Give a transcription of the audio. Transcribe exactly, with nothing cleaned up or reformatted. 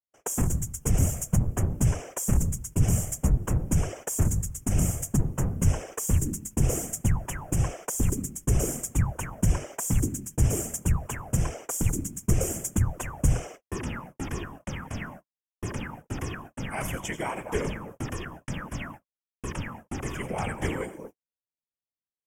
That's what you gotta do if you wanna do it.